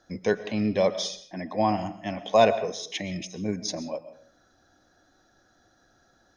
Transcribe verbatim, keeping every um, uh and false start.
and thirteen ducks, an iguana, and a platypus changed the mood somewhat.